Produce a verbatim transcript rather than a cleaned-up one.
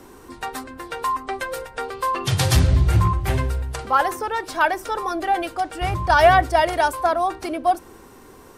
बालेश्वर झाड़ेश्वर मंदिर निकट में टायर जाली रास्ता रोक तीन वर्ष